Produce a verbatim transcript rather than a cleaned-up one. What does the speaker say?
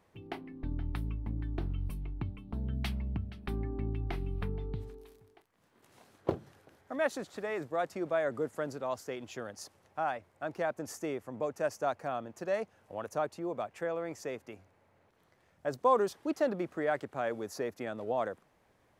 Our message today is brought to you by our good friends at Allstate Insurance. Hi, I'm Captain Steve from boat test dot com, and today I want to talk to you about trailering safety. As boaters, we tend to be preoccupied with safety on the water.